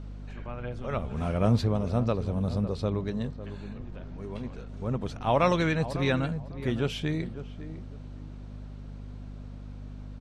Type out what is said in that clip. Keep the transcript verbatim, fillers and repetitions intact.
Bueno, una gran Semana Santa, la Semana Santa sanluqueña, muy bonita. Bueno, pues ahora lo que viene es Triana, que yo sí...